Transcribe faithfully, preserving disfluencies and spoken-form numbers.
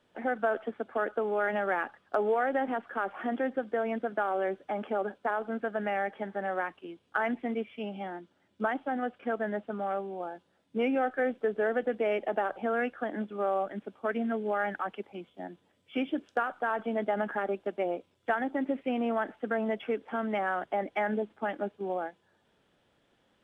her vote to support the war in Iraq, a war that has cost hundreds of billions of dollars and killed thousands of Americans and Iraqis. I'm Cindy Sheehan. My son was killed in this immoral war. New Yorkers deserve a debate about Hillary Clinton's role in supporting the war and occupation. She should stop dodging a democratic debate. Jonathan Tasini wants to bring the troops home now and end this pointless war.